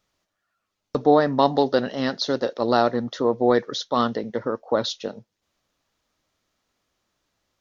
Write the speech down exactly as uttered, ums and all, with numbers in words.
The boy mumbled an answer that allowed him to avoid responding to her question.